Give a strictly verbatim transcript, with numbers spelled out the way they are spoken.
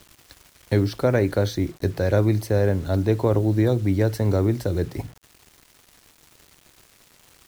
Euskara ikasi eta erabiltzearen aldeko argudioak bilatzen gabiltza beti.